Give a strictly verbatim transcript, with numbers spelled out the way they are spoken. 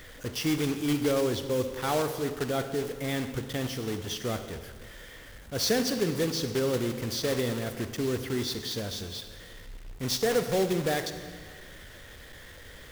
Achieving ego is both powerfully productive and potentially destructive. A sense of invincibility can set in after two or three successes. Instead of holding back